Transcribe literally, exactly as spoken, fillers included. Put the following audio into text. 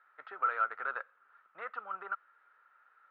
விளையாடுகிறது. நேற்று முன்தினம்